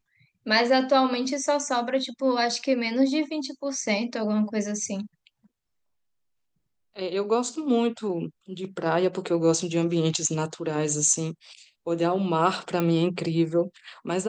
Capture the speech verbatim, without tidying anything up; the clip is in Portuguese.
Mas atualmente só sobra, tipo, acho que menos de vinte por cento, alguma coisa assim. É, eu gosto muito de praia porque eu gosto de ambientes naturais assim. Olhar o mar para mim é incrível, mas